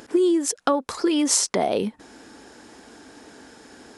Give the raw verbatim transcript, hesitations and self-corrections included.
Please, oh please stay.